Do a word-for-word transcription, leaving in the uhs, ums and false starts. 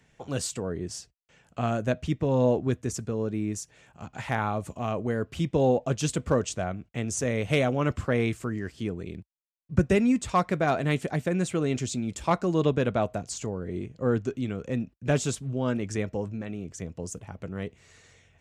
countless stories uh, that people with disabilities uh, have uh, where people uh, just approach them and say, hey, I want to pray for your healing. But then you talk about, and I, I find this really interesting, you talk a little bit about that story or, the, you know, and that's just one example of many examples that happen, right?